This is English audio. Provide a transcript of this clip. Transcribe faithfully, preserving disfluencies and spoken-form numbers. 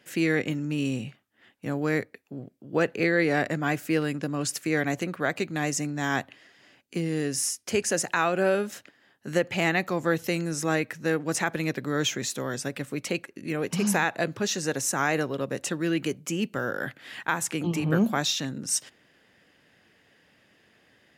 fear in me? You know, where, what area am I feeling the most fear? And I think recognizing that is takes us out of the panic over things like the what's happening at the grocery stores. Like if we take, you know, it takes that and pushes it aside a little bit to really get deeper, asking mm-hmm. deeper questions.